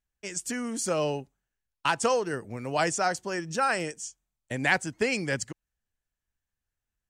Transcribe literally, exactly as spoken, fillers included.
It's too. So I told her when the White Sox play the Giants, and that's a thing that's going